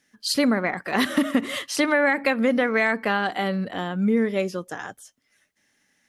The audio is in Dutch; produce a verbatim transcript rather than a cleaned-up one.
slimmer werken. Slimmer werken, minder werken en uh, meer resultaat.